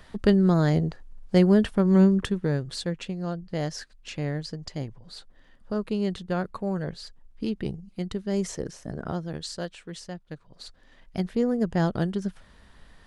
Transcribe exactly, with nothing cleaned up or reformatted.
open mind, they went from room to room, searching on desks, chairs, and tables, poking into dark corners, peeping into vases and other such receptacles, and feeling about under the